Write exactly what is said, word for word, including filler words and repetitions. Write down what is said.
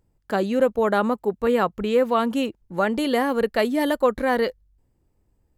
கையுறை போடாம குப்பைய அப்படியே வாங்கி வண்டில அவரு கையால கொட்டுறாரு.